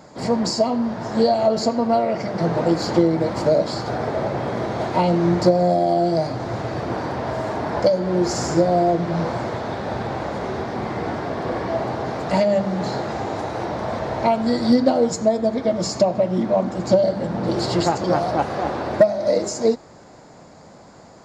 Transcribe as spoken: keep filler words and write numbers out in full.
From some, yeah, some American companies doing it first, and uh, there was, um, and and you, you know, it's they're never going to stop anyone determined. It's just, uh, but it's. It,